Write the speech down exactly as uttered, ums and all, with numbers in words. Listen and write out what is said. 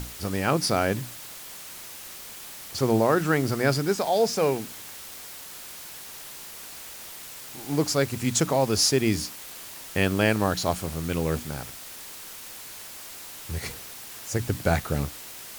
is on the outside. So the large ring's on the outside. This also looks like if you took all the cities and landmarks off of a Middle Earth map. It's like the background.